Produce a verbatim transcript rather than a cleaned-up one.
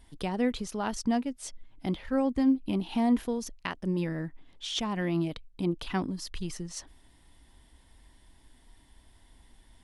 He gathered his last nuggets and hurled them in handfuls at the mirror, shattering it in countless pieces.